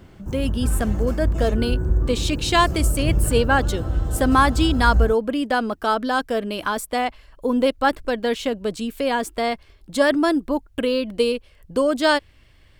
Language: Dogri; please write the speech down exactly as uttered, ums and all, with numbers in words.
दे गी संबोधत करने ते शिक्षा ते सेह्त सेवा च समाजी नाबरोबरी दा मकाबला करने आस्तै उं'दे पथ प्रदर्शक बजीफे आस्तै जर्मन बुक ट्रेड दे दो ज्हार